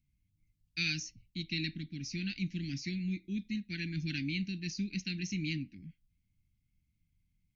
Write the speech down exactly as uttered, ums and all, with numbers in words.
as y que le proporciona información muy útil para el mejoramiento de su establecimiento.